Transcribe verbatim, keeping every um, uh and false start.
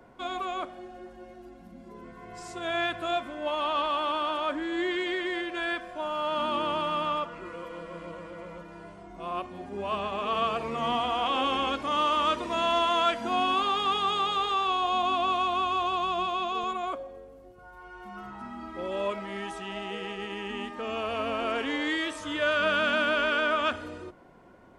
Cette voix ineffable à pouvoir l'entendre encore. Ô musique du ciel,